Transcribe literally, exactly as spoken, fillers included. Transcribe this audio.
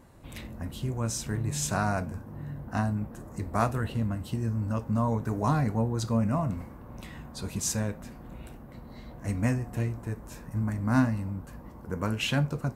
And he was really sad, and it bothered him, and he did not know the why, what was going on. So he said, I meditated in my mind. The Baal Shem Tov had